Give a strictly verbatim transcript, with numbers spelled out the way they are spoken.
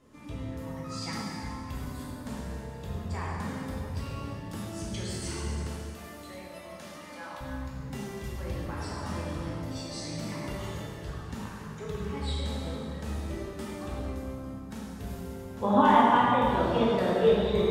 我们相谈不出，家人就是吵，所以我比较会晚上会用一些声音来说，就不太适合。我后来发现酒店的电视。